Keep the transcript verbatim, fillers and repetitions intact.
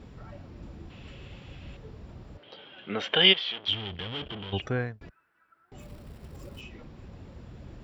Настоящий Джо, давай поболтаем.